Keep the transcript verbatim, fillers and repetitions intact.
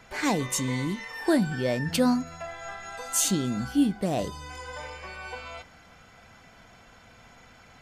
太极混元桩，请预备。